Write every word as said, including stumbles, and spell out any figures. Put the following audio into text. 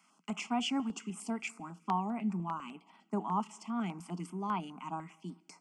a treasure which we search for far and wide, though oft times it is lying at our feet.